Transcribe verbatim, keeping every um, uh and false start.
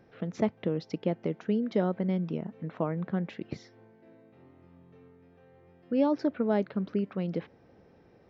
different sectors to get their dream job in India and foreign countries. We also provide complete range of